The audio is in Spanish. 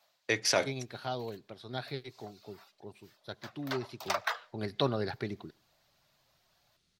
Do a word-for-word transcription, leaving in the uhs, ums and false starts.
Exacto. Bien encajado el personaje con, con, con sus actitudes y con, con el tono de las películas.